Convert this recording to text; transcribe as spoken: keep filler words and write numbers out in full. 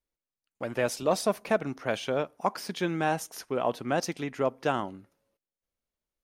When there's loss of cabin pressure, oxygen masks will automatically drop down.